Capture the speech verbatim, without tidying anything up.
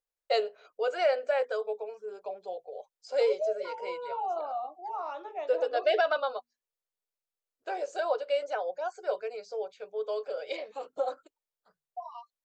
嗯，我之前在德国公司工作过，所以就是也可以聊一下。哇，那感觉对对对，没没没没没。对，所以我就跟你讲，我刚刚是不是有跟你说我全部都可以？哇！